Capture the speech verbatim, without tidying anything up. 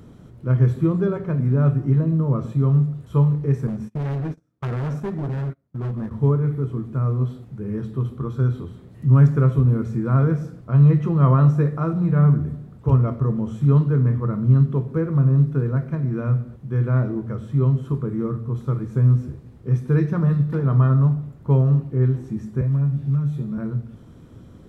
La gestión de la calidad y la innovación son esenciales para asegurar los mejores resultados de estos procesos. Nuestras universidades han hecho un avance admirable con la promoción del mejoramiento permanente de la calidad de la educación superior costarricense, estrechamente de la mano con el Sistema Nacional